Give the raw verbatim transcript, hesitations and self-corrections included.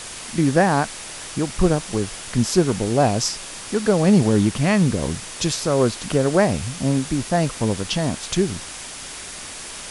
Do that, you'll put up with considerable less. You'll go anywhere you can go, just so as to get away, and be thankful of the chance, too.